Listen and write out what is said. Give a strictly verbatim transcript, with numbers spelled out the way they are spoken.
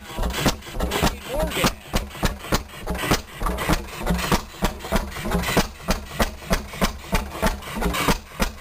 Morgan.